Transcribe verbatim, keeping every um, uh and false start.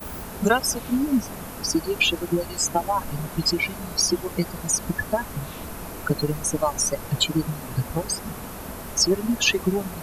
Грасс Акиньонза, сидевший во главе стола и на протяжении всего этого спектакля, который назывался «Очередным допросом», сверливший громко